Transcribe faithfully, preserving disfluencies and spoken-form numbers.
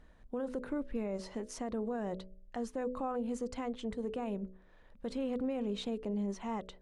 One of the croupiers had said a word, as though calling his attention to the game, but he had merely shaken his head.